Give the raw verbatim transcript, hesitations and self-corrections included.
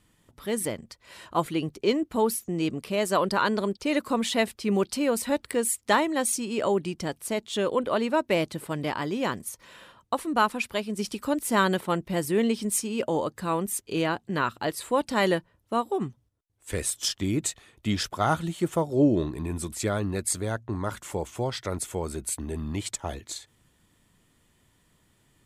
präsent. Auf LinkedIn posten neben Käser unter anderem Telekom-Chef Timotheus Höttges, Daimler-C E O Dieter Zetsche und Oliver Bäte von der Allianz. Offenbar versprechen sich die Konzerne von persönlichen C E O-Accounts eher nach als Vorteile. Warum? Fest steht, die sprachliche Verrohung in den sozialen Netzwerken macht vor Vorstandsvorsitzenden nicht Halt.